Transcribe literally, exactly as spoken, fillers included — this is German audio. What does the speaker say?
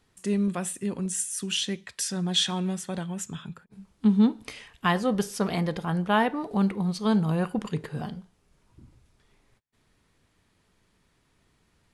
dem, was ihr uns zuschickt, mal schauen, was wir daraus machen können. Mhm. Also bis zum Ende dranbleiben und unsere neue Rubrik hören.